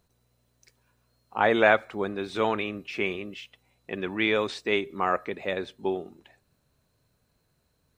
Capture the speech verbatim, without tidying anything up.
I left when the zoning changed and the real estate market has boomed.